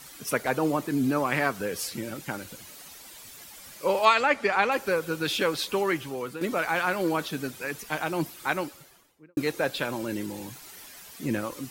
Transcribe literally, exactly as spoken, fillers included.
It's like, I don't want them to know I have this, you know, kind of thing. Oh, I like the I like the, the, the show Storage Wars. Anybody? I, I don't watch it. It's, I, I don't I don't we don't get that channel anymore. You know,